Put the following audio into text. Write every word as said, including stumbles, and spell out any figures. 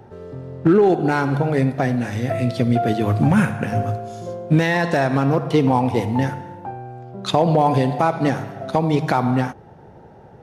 รูปนามของเองไปไหนเองจะมีประโยชน์มากนะครับแม้แต่มนุษย์ที่มองเห็นเนี่ยเขามองเห็นปั๊บเนี่ยเขามีกรรมเนี่ย